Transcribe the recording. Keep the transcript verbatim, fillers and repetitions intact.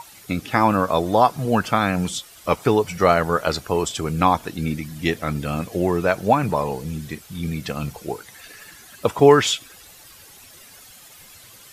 encounter a lot more times a Phillips driver as opposed to a knot that you need to get undone, or that wine bottle you need to, you need to uncork. Of course,